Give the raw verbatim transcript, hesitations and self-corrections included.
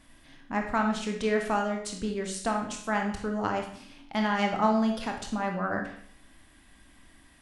I promised your dear father to be your staunch friend through life, and I have only kept my word.